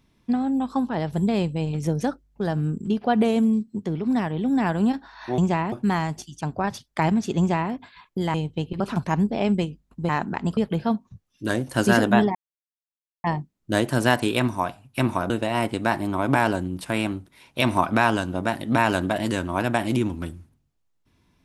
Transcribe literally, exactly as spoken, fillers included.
nó nó không phải là vấn đề về giờ giấc là đi qua đêm từ lúc nào đến lúc nào đâu nhá. Đúng Đánh giá không? mà chỉ chẳng qua chỉ, cái mà chị đánh giá là về, về cái có thẳng thắn với em về về là bạn ấy có việc đấy không. Đấy thật Ví ra dụ thì như bạn là à, đấy thật ra thì em hỏi em hỏi tôi với ai thì bạn ấy nói ba lần cho em em hỏi ba lần và bạn ấy ba lần bạn ấy đều nói là bạn ấy đi một mình.